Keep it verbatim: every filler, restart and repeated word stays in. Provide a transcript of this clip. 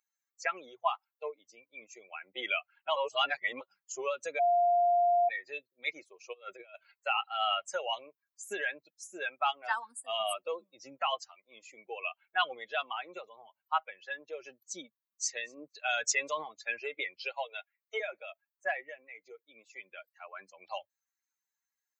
江宜桦都已经应讯完毕了。那我说大家给你们除了这个，对，就是媒体所说的这个杂呃策王四人四人帮呢，呃都已经到场应讯过了。那我们也知道马英九总统他本身就是继前呃前总统陈水扁之后呢，第二个在任内就应讯的台湾总统。